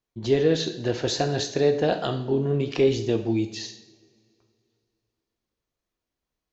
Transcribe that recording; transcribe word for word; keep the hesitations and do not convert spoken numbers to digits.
Mitgeres de façana estreta amb un únic eix de buits.